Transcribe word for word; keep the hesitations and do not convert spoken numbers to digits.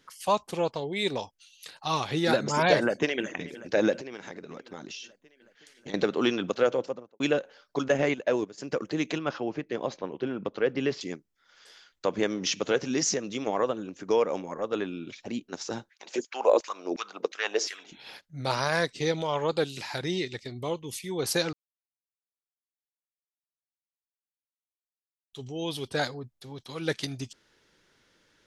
فترة طويلة. اه هي لا بس انت معاك. قلقتني من حاجه انت قلقتني من حاجه دلوقتي، معلش. يعني انت بتقولي ان البطاريه هتقعد فتره طويله، كل ده هايل قوي، بس انت قلت لي كلمه خوفتني اصلا، قلت لي ان البطاريات دي ليثيوم. طب هي مش بطاريات الليثيوم دي معرضه للانفجار او معرضه للحريق نفسها؟ يعني في خطوره اصلا من وجود البطاريه الليثيوم دي؟ معاك، هي معرضة للحريق، لكن برضو في وسائل تبوظ وتع... وت... وتقول لك انديك